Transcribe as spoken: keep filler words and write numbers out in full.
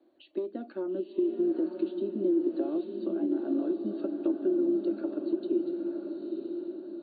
Später kam es wegen des gestiegenen Bedarfs zu einer erneuten Verdoppelung der Kapazität.